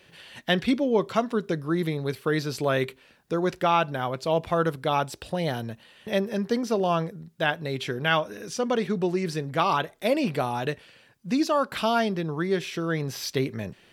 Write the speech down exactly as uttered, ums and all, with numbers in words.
And people will comfort the grieving with phrases like, they're with God now, it's all part of God's plan, and, and things along that nature. Now, somebody who believes in God, any God, these are kind and reassuring statements.